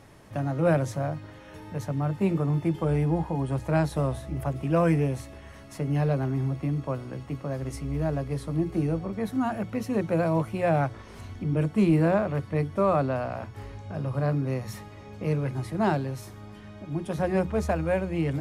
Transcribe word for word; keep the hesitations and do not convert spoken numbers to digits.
tan adversa de San Martín, con un tipo de dibujo cuyos trazos infantiloides señalan al mismo tiempo el, el tipo de agresividad a la que es sometido, porque es una especie de pedagogía invertida respecto a, la, a los grandes héroes nacionales. Muchos años después, Alberdi, en